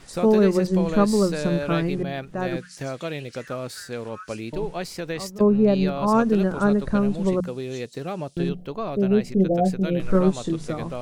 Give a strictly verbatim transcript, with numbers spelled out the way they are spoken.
saate teises pooles räägime teha Kariniga taas Euroopa Liidu asjadest ja saate lõpus natukene muusika või õieti raamatujuttu ka. Täna esitletakse Tallinna raamatutega